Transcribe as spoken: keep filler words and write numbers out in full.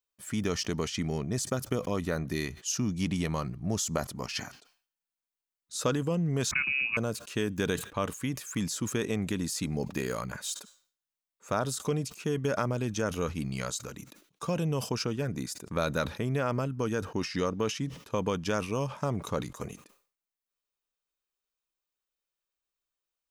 فی داشته باشیم و نسبت به آینده سوگیریمان مثبت باشد. سالیوان مثال می‌زند که درک پارفیت فیلسوف انگلیسی مبدع آن است. فرض کنید که به عمل جراحی نیاز دارید. کار ناخوشایندی است و در حین عمل باید هوشیار باشید تا با جراح همکاری کنید.